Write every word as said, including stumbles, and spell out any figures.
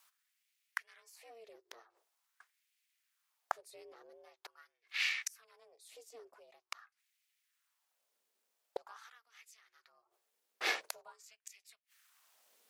그날은 수요일이었다. 그 주의 남은 날 동안 소녀는 쉬지 않고 일했다. 누가 하라고 하지 않아도 두 번씩 재촉